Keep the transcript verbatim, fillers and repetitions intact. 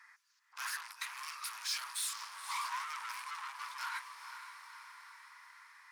داخل كمان شمس وحرارة غريبة جوه الملاعب.